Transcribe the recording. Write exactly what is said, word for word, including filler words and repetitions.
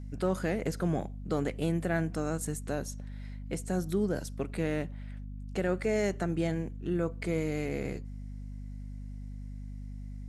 Doge es como donde entran todas estas, estas dudas, porque creo que también lo que